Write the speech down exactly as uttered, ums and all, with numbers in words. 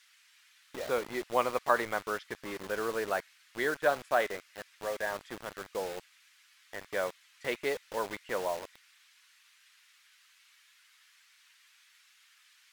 Yes. So you, one of the party members could be literally like, we're done fighting, and throw down two hundred gold, and go, take it, or we kill all of you.